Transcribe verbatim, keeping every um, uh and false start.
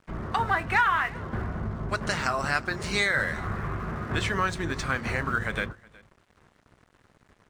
Oh my god! What the hell happened here? This reminds me of the time Hamburger had that